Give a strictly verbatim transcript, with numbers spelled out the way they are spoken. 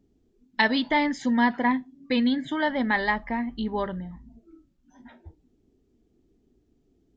Habita en Sumatra, Península de Malaca y Borneo.